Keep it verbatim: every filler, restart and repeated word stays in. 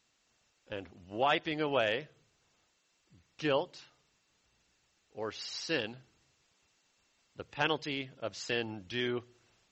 and wiping away guilt or sin, the penalty of sin due